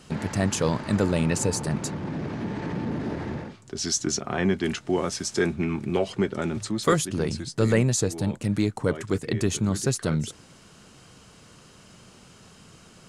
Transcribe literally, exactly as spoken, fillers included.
potential in the lane assistant. Firstly, the lane assistant can be equipped with additional systems